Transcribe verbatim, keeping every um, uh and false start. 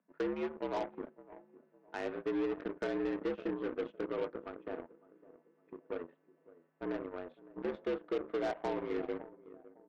Premium and Ultimate. I have a video to confirm the additions of this to go with the fun channel. Two plays. But anyways, this is good for at home using.